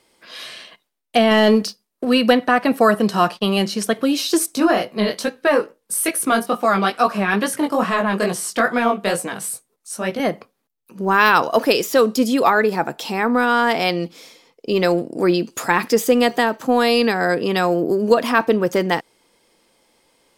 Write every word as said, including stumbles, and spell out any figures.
And we went back and forth and talking, and she's like, well, you should just do it. And it took about six months before I'm like, okay, I'm just going to go ahead and I'm going to start my own business. So I did. Wow. Okay. So did you already have a camera, and, you know, were you practicing at that point, or, you know, what happened within that?